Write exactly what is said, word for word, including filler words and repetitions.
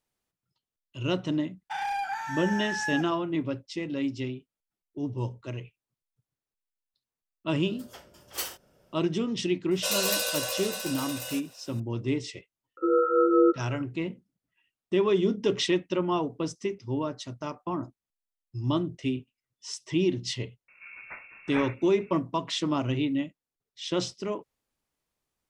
રથને બંને સેનાઓની વચ્ચે લઈ જઈ ઊભો કરે. અહીં અર્જુન શ્રી કૃષ્ણને અચ્યુત નામથી સંબોધે છે, કારણ કે તેઓ યુદ્ધ ક્ષેત્રમાં ઉપસ્થિત હોવા છતાં પણ મનથી સ્થિર છે. તેઓ કોઈ પણ પક્ષમાં રહીને શસ્ત્રો